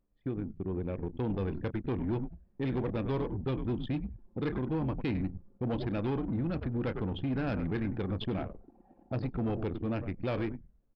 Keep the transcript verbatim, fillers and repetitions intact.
Dentro de la rotonda del Capitolio, el gobernador Doug Ducey recordó a McCain como senador y una figura conocida a nivel internacional, así como personaje clave